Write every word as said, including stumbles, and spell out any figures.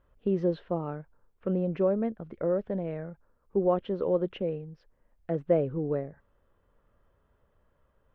He's as far from the enjoyment of the earth and air who watches o'er the chains as they who wear.